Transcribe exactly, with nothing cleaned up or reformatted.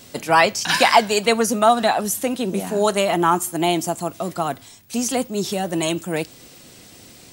Right? Yeah, there was a moment I was thinking before yeah. they announced the names, I thought, oh God, please let me hear the name correct.